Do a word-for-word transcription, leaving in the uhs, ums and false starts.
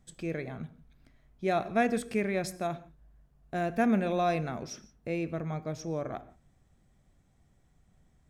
väitöskirjan. Ja väitöskirjasta ää, tämmöinen lainaus, ei varmaankaan suora